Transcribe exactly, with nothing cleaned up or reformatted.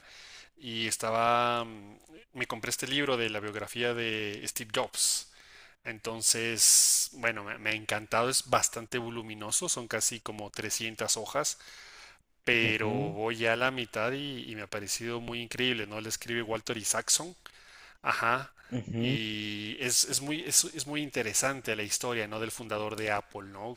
Y estaba, mm, me compré este libro de la biografía de Steve Jobs. Entonces, bueno, me, me ha encantado, es bastante voluminoso, son casi como trescientas hojas, pero Ujú. voy ya a la mitad y, y me ha parecido muy increíble, ¿no? Le escribe Walter Isaacson. Ajá. Ujú. Y es, es muy, es, es muy interesante la historia, ¿no? Del fundador de Apple, ¿no?